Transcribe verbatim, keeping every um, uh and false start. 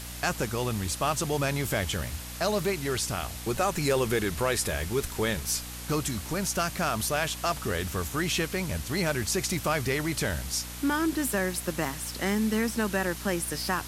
Ethical and responsible manufacturing. Elevate your style without the elevated price tag with Quince. Go to quince.com slash upgrade for free shipping and three sixty-five day returns. Mom deserves the best, and there's no better place to shop